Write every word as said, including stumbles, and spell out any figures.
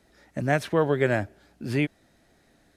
And that's where we're going to zero